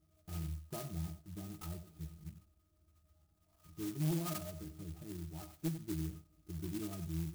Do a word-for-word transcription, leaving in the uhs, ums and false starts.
um, done that, then I can go to the U R L that says, hey, watch this video, the video I do